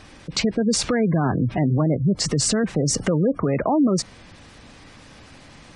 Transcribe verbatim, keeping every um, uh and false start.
tip of a spray gun, and when it hits the surface, the liquid almost